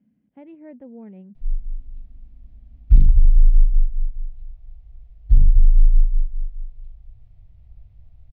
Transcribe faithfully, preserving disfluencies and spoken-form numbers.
Hetty heard the warning.